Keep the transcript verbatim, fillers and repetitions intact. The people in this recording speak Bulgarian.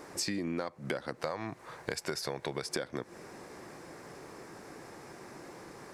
Ци и НАП бяха там, естествено то без тях не